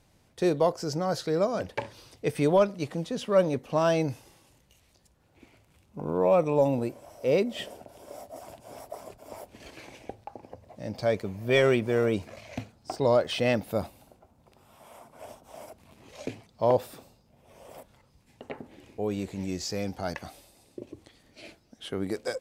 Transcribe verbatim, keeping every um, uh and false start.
two boxes nicely lined. If you want, you can just run your plane right along the edge and take a very, very slight chamfer off, or you can use sandpaper. Make sure we get that